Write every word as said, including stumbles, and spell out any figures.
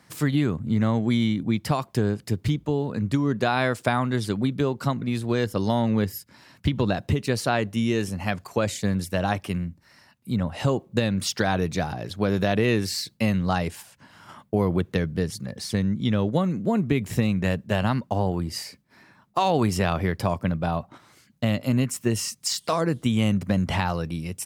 for you. You know, we we talk to, to people and do or die founders that we build companies with, along with people that pitch us ideas and have questions that I can, you know, help them strategize, whether that is in life or with their business. And, you know, one one big thing that that I'm always, always out here talking about, and, and it's this start at the end mentality. It's